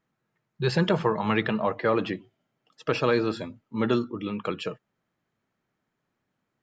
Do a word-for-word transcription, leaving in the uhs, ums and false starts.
The Center for American Archaeology specializes in Middle Woodland culture.